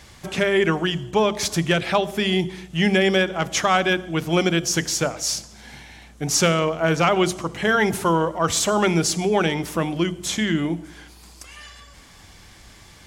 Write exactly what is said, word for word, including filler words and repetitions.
K to read books, to get healthy, you name it. I've tried it with limited success. And so as I was preparing for our sermon this morning from Luke two,